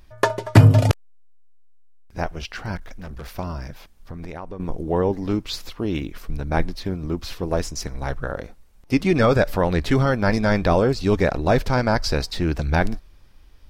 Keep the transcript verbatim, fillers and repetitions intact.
That was track number five from the album World Loops three from the Magnatune Loops for Licensing library. Did you know that for only two hundred ninety-nine dollars you'll get lifetime access to the Magnatune